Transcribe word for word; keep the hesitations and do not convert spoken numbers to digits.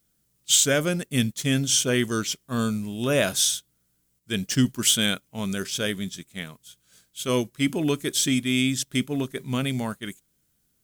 Seven in ten savers earn less than two percent on their savings accounts. So people look at C Ds, people look at money market accounts.